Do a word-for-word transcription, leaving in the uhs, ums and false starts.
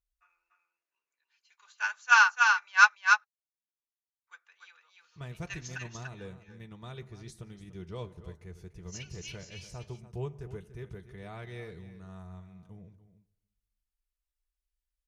circostanza mi ha, mi ha quel periodo. Ma infatti meno male, meno male che esistono i videogiochi, perché effettivamente sì, cioè, sì, è sì, stato sì, un ponte per te per creare una, un